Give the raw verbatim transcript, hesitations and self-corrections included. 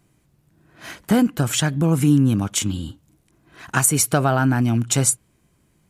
Tento však bol výnimočný. Asistovala na ňom čest